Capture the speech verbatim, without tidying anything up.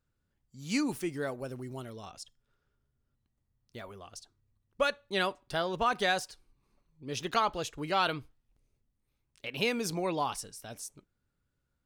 You figure out whether we won or lost. Yeah, we lost. But, you know, title of the podcast, mission accomplished. We got him. And him is more losses. That's